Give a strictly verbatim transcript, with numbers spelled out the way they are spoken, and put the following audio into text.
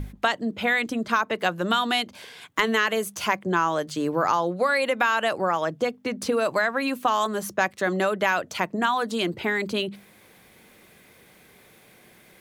button parenting topic of the moment, and that is technology. We're all worried about it. We're all addicted to it. Wherever you fall on the spectrum, no doubt technology and parenting